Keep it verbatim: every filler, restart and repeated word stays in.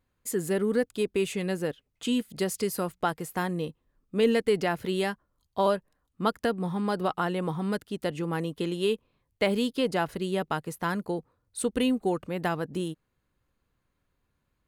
اس ضرورت کے پیش نظر چیف جسٹس آف پاکستان نے ملت جعفریہ اور مکتب محمد وآل محمد کی ترجمانی کے لیے تحریک جعفریہ پاکستان کو سپریم کورٹ میں دعوت دی۔